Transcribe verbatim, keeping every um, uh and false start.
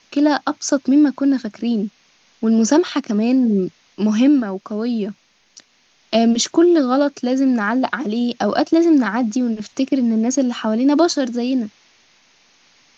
مشكلة أبسط مما كنا فاكرين. والمسامحة كمان مهمة وقوية. آه، مش كل غلط لازم نعلق عليه، أوقات لازم نعدي ونفتكر إن الناس اللي حوالينا بشر زينا.